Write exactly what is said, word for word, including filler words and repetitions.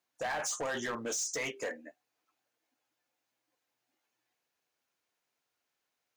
That's where you're mistaken.